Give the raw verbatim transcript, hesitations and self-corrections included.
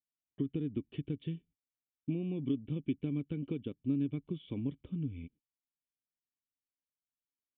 ପ୍ରକୃତରେ ଦୁଃଖିତ ଯେ ମୁଁ ମୋ ବୃଦ୍ଧ ପିତାମାତାଙ୍କ ଯତ୍ନ ନେବାକୁ ସମର୍ଥ ନୁହେଁ।